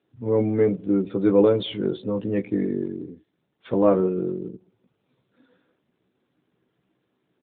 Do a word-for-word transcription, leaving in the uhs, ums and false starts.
não é o momento de fazer balanços, senão tinha que falar